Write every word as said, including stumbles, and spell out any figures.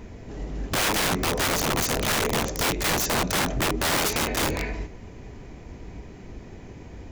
People essentially have taken some time to